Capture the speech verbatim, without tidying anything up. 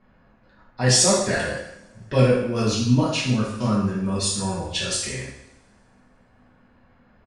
I sucked at it, but it was much more fun than most normal chess games.